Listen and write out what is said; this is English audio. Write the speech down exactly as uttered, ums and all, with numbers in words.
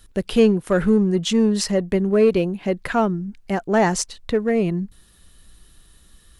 The king for whom the Jews had been waiting had come at last to reign.